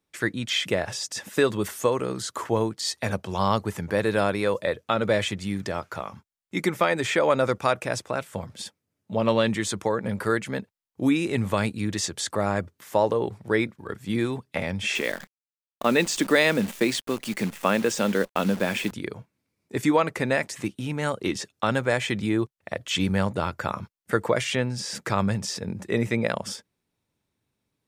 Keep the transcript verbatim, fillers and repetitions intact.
for each guest, filled with photos, quotes, and a blog with embedded audio at unabashed you dot com. You can find the show on other podcast platforms. Want to lend your support and encouragement? We invite you to subscribe, follow, rate, review, and share. On Instagram and Facebook, you can find us under Unabashed You. If you want to connect, the email is unabashedyou at gmail dot com for questions, comments, and anything else.